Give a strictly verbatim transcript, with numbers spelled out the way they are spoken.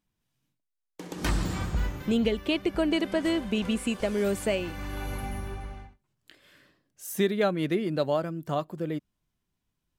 நீங்கள் கேட்டுக்கொண்டிருப்பது பிபிசி தமிழோசை. சிரியா மீது இந்த வாரம் தாக்குதலை